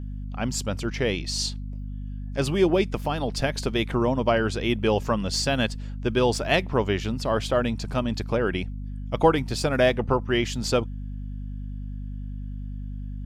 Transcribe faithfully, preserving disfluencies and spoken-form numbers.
I'm Spencer Chase. As we await the final text of a coronavirus aid bill from the Senate, the bill's ag provisions are starting to come into clarity. According to Senate Ag Appropriations Sub